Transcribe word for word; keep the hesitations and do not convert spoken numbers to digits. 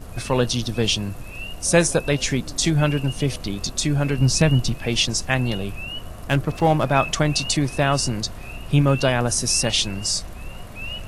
Nephrology Division, says that they treat two hundred fifty to two hundred seventy patients annually and perform about twenty-two thousand hemodialysis sessions.